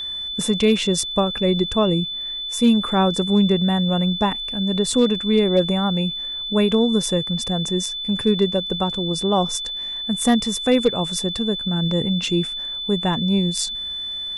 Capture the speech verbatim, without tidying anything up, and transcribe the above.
The sagacious Barclay de Tolly, seeing crowds of wounded men running back and the disordered rear of the army, weighed all the circumstances, concluded that the battle was lost, and sent his favourite officer to the commander-in-chief with that news.